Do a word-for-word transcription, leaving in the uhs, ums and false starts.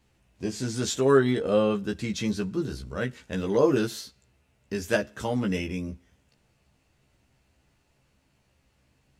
This is the story of the teachings of Buddhism, right? And the lotus is that culminating